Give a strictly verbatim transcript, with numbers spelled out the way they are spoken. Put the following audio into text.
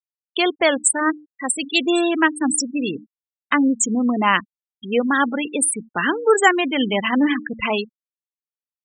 केलपेल्सआ सासे गेदेमा सानस्रिगिरि। आं मिथिनो मोना बियो माबोरै एसेबां बुरजा मेडेल देरहानो हाखोथाय।